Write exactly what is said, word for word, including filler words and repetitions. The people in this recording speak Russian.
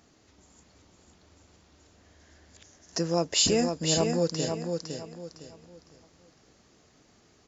ты вообще не работаешь